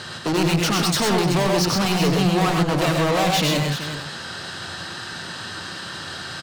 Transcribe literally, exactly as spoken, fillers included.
believing Trump's totally bogus claim that he won the November election.